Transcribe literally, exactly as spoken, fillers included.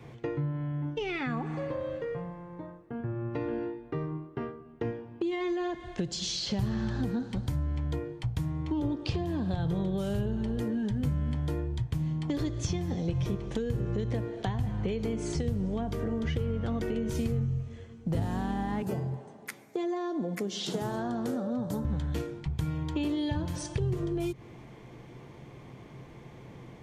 Miaou. Bien là, petit chat, mon cœur amoureux, retiens les cris peu de ta patte et laisse-moi plonger dans tes yeux d'agate. Viens là, mon beau chat, et lorsque mes